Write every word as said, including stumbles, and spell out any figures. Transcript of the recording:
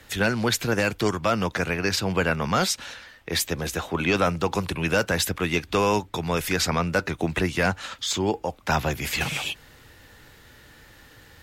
Final muestra de arte urbano que regresa un verano más este mes de julio, dando continuidad a este proyecto, como decías Amanda, que cumple ya su octava edición.